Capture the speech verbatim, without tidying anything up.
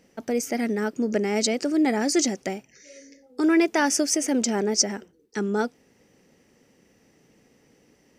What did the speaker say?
पर इस तरह नाक मुँह बनाया जाए तो वो नाराज़ हो जाता है। उन्होंने तासुफ से समझाना चाहा, अम्मा